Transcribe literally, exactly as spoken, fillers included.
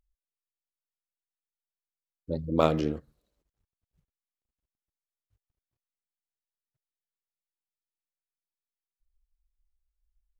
Eh, immagino.